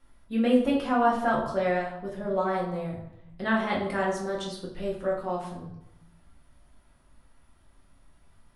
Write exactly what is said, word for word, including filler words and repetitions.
You may think how I felt, Clara, with her lying there, and I hadn't got as much as would pay for a coffin.